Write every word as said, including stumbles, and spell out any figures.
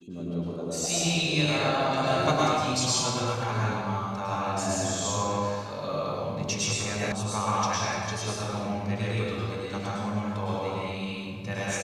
Fino al gioco da Sì, ehm, infatti mi sono data calmata, nel senso, uhm, ho deciso che adesso, cioè c'è stato un periodo dove ho dedicato molto dei interessi